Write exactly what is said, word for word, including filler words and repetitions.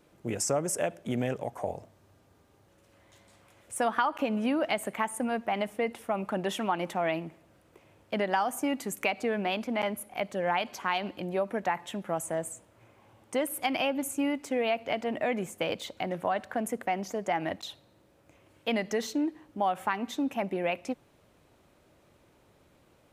via service app, email or call. So how can you as a customer benefit from condition monitoring? It allows you to schedule maintenance at the right time in your production process. This enables you to react at an early stage and avoid consequential damage. In addition, malfunction can be rectified